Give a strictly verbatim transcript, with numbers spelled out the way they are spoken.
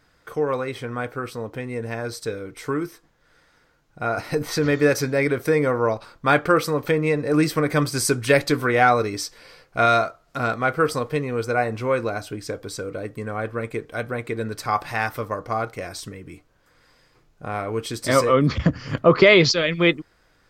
correlation my personal opinion has to truth. Uh, so maybe that's a negative thing overall. My personal opinion, at least when it comes to subjective realities, uh, uh, my personal opinion was that I enjoyed last week's episode. I, you know, I'd rank it, I'd rank it in the top half of our podcast, maybe. Uh, which is to oh, say, okay. So, and we,